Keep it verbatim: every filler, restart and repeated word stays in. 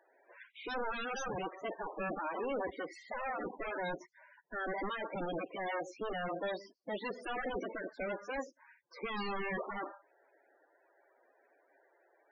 She rather looks at the whole body, which is so important, um, in my opinion, because, you know, there's there's just so many different sources to uh,